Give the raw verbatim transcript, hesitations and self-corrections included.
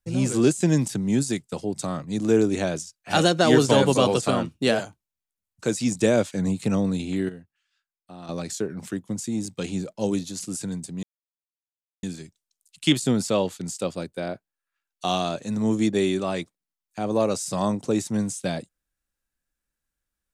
He's listening to music the whole time. He literally has. I thought that was dope about the, the film. Yeah. Because he's deaf and he can only hear uh, like certain frequencies, but he's always just listening to music. He keeps to himself and stuff like that. Uh, in the movie, they like have a lot of song placements that